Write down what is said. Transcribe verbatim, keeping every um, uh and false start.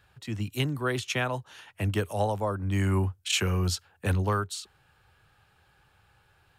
to the In Grace channel and get all of our new shows and alerts.